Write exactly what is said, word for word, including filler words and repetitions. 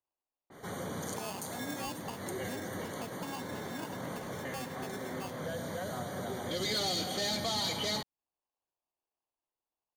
Here we go. Stand by. Camera.